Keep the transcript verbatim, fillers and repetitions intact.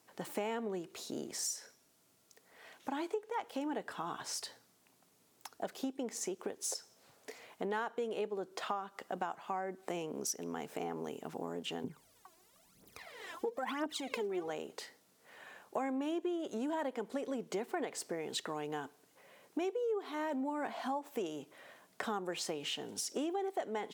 the family piece. But I think that came at a cost of keeping secrets and not being able to talk about hard things in my family of origin. Well, perhaps you can relate. Or maybe you had a completely different experience growing up. Maybe you had more healthy conversations, even if it meant